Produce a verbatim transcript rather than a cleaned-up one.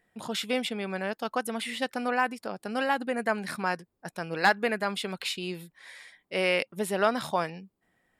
חושבים שמיומנויות רכות זה משהו שאתה נולד איתו, אתה נולד בן אדם נחמד, אתה נולד בן אדם שמקשיב, וזה לא נכון.